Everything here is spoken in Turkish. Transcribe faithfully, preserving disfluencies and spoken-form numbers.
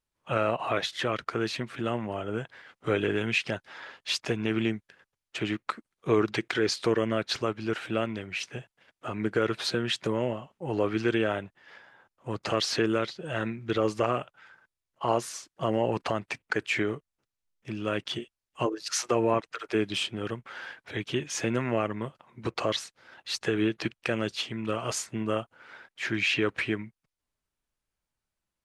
e, aşçı arkadaşım falan vardı. Böyle demişken işte ne bileyim çocuk ördek restoranı açılabilir falan demişti. Ben bir garipsemiştim ama olabilir yani. O tarz şeyler hem biraz daha az ama otantik kaçıyor. İlla ki alıcısı da vardır diye düşünüyorum. Peki senin var mı bu tarz işte bir dükkan açayım da aslında şu işi yapayım.